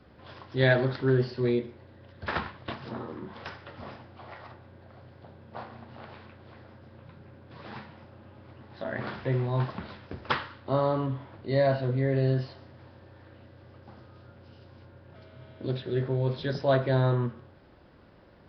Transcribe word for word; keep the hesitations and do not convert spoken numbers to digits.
Yeah, it looks really sweet. Um, sorry, big long. Um, yeah, so here it is. It looks really cool. It's just like, um,